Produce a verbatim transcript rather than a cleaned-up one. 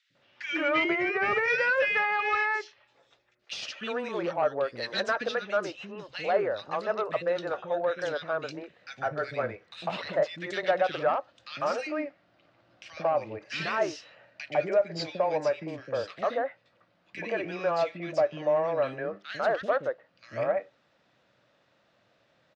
Gooby Gooby Goo Sandwich! Extremely hardworking, and not to mention I'm a team player. I'll never abandon a coworker in a time of need. I've heard plenty. Okay, do you think I got the job? Honestly? Probably. Nice. I do have to consult with my team first. Okay. We'll get an email out to you by tomorrow around noon. Nice, perfect. Alright.